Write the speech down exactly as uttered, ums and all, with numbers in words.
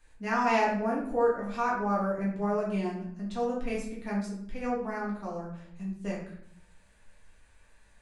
Now add one quart of hot water and boil again until the paste becomes a pale brown color and thick.